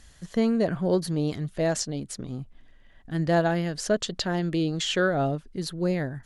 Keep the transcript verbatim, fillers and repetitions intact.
The thing that holds me and fascinates me, and that I have such a time being sure of, is where.